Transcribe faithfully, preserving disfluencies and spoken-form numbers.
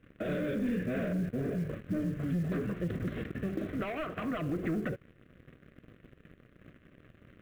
Đó là tấm lòng của chủ tịch.